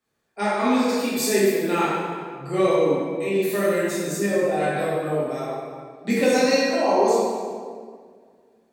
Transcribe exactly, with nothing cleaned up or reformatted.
I, I'm gonna just keep safe and not go any further into this hill that I don't know about because I didn't know. I wasn't